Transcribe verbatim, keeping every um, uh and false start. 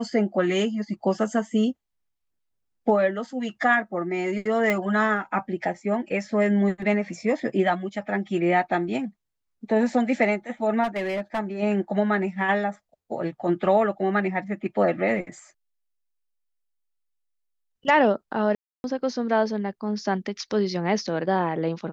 en colegios y cosas así, poderlos ubicar por medio de una aplicación, eso es muy beneficioso y da mucha tranquilidad también. Entonces son diferentes formas de ver también cómo manejar las, el control o cómo manejar ese tipo de redes. Claro, ahora estamos acostumbrados a una constante exposición a esto, ¿verdad? A la información